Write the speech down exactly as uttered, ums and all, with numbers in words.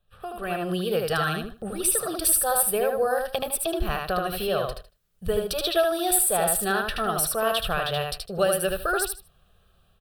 Program lead at Dime recently discussed their work and its impact on the field. The digitally assessed Nocturnal Scratch project was the first